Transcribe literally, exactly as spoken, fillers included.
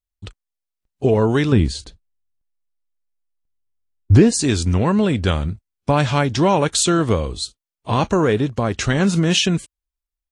or released. This is normally done by hydraulic servos, operated by transmission